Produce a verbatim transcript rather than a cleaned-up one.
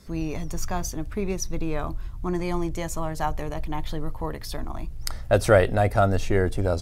We had discussed in a previous video, one of the only D S L Rs out there that can actually record externally. That's right. Nikon this year, two thousand